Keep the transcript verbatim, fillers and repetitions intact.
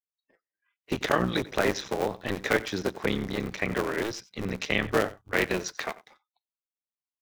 He currently plays for and coaches the Queanbeyan Kangaroos in the Canberra Raiders Cup.